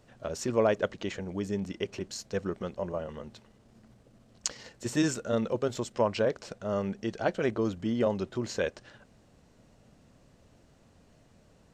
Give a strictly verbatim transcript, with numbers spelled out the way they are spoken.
uh, Silverlight application within the Eclipse development environment. This is an open source project, and it actually goes beyond the toolset.